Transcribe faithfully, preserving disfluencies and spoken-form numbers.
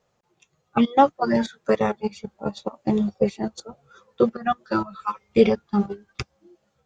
Al no poder superar ese paso en el descenso, tuvieron que bajar directamente.